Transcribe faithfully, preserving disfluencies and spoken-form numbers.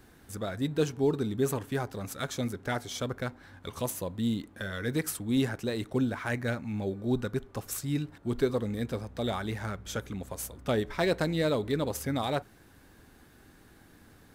بقى دي الداشبورد اللي بيظهر فيها ترانزاكشنز بتاعه الشبكه الخاصه بريدكس، وهتلاقي كل حاجه موجوده بالتفصيل وتقدر ان انت تطلع عليها بشكل مفصل. طيب حاجه تانية، لو جينا بصينا على